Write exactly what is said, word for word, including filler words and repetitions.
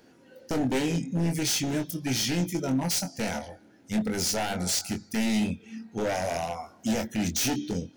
também o investimento de gente da nossa terra, empresários que têm uh, e acreditam